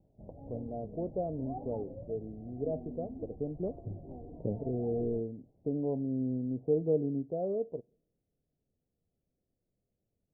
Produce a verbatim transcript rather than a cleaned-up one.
con la cuota mensual de mi gráfica, por ejemplo, sí. eh, tengo mi, mi sueldo limitado por